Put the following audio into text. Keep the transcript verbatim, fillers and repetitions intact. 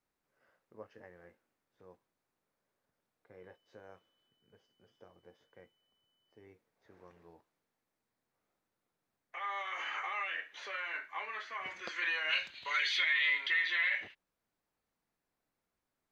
we watch it anyway. So okay, let's uh let's let's start with this. Okay, three, two, one, go. Uh, alright, so I want to start off this video by saying, J J,